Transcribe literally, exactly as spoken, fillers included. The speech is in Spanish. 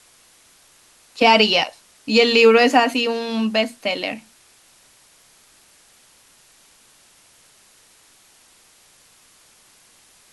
¿Qué harías? Y el libro es así un bestseller.